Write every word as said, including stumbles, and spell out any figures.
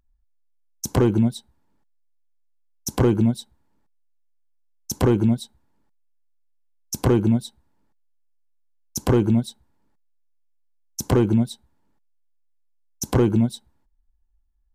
Спрыгнуть. Спрыгнуть. Спрыгнуть. Спрыгнуть. Спрыгнуть. Спрыгнуть. Спрыгнуть.